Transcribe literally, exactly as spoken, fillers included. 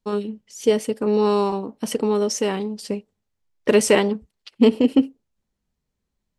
Ay, sí, hace como, hace como doce años, sí. Trece años.